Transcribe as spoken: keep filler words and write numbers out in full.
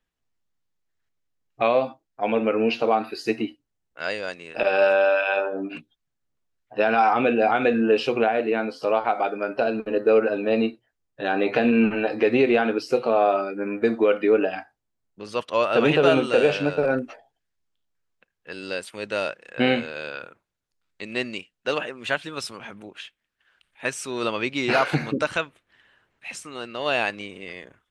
اه، عمر مرموش طبعا في السيتي. ايوه يعني. آه يعني عامل عامل شغل عالي يعني الصراحه بعد ما انتقل من الدوري الالماني. يعني كان جدير يعني بالثقه من بيب جوارديولا يعني. بالظبط، اه طب انت الوحيد بقى ما بتتابعش ال مثلا؟ ال- اسمه ايه ده، مم. آه، النني ده الوحيد، مش عارف ليه بس ما بحبوش. بحسه لما بيجي يلعب في المنتخب، بحس ان إن هو يعني